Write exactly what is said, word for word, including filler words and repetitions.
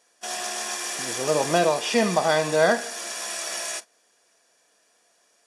There's a little metal shim behind there.